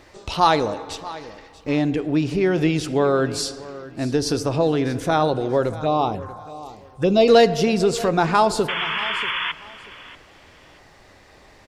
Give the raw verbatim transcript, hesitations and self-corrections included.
Pilate. And we hear these words, and this is the holy and infallible Word of God. Then they led Jesus from the house of